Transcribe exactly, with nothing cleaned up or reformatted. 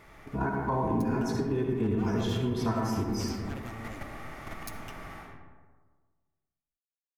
Bergbau im Erzgebirge im Reichtum Sachsens.